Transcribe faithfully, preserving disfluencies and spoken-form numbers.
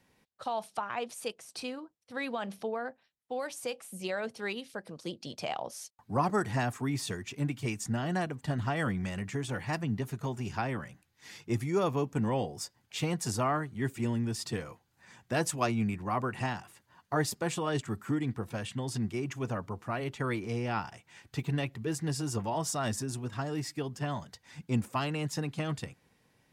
Call five six two, three one four, four six zero three for complete details. Robert Half research indicates nine out of ten hiring managers are having difficulty hiring. If you have open roles, chances are you're feeling this too. That's why you need Robert Half. Our specialized recruiting professionals engage with our proprietary A I to connect businesses of all sizes with highly skilled talent in finance and accounting.